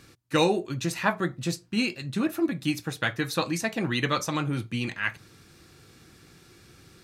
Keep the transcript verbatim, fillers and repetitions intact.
go just have just be do it from Bagheet's perspective, so at least I can read about someone who's being act